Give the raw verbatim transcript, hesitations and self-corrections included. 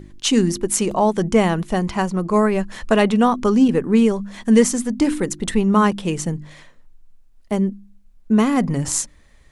choose but see all the damned phantasmagoria, but I do not believe it real, and this is the difference between my case and... and madness.